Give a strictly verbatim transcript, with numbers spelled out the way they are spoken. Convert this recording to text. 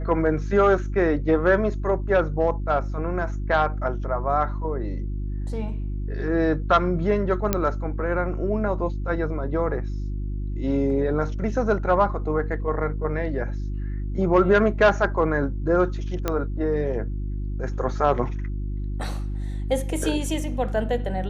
convenció es que llevé mis propias botas, son unas Cat al trabajo y sí. eh, también yo cuando las compré eran una o dos tallas mayores y en las prisas del trabajo tuve que correr con ellas y volví a mi casa con el dedo chiquito del pie destrozado. Es que sí, sí es importante tener